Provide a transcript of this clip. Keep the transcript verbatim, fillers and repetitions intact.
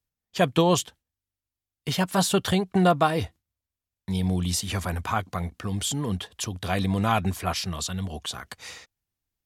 Ich hab Durst. Ich hab was zu trinken dabei. Nemo ließ sich auf eine Parkbank plumpsen und zog drei Limonadenflaschen aus seinem Rucksack.